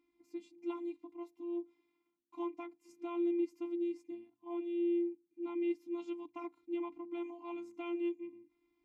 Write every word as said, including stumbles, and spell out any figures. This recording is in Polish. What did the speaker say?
W sensie dla nich po prostu kontakt zdalny miejscowy nie istnieje. Oni na miejscu na żywo tak, nie ma problemu, ale zdalnie... Mm.